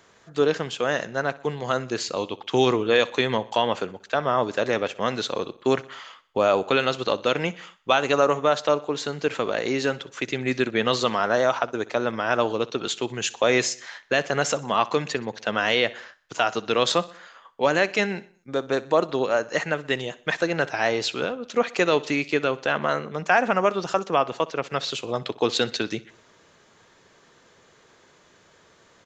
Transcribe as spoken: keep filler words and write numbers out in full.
برضه رخم شويه ان انا اكون مهندس او دكتور وليا قيمه وقامه في المجتمع، وبالتالي ابقى مهندس او دكتور و- وكل الناس بتقدرني، وبعد كده اروح بقى اشتغل كول سنتر فبقى ايجنت، وفي تيم ليدر بينظم عليا، وحد بيتكلم معايا لو غلطت باسلوب مش كويس لا يتناسب مع قيمتي المجتمعيه بتاعه الدراسه. ولكن ب- ب- برضو احنا في دنيا محتاجين نتعايش، بتروح كده وبتيجي كده وبتاع. ما ما انت عارف انا برضو دخلت بعد فتره في نفس شغلانه الكول سنتر دي.